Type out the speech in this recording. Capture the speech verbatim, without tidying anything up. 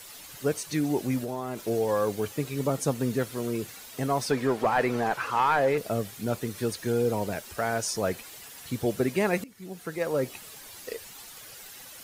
let's do what we want, or we're thinking about something differently. And also you're riding that high of nothing feels good, all that press, like people. But again, I think people forget, like,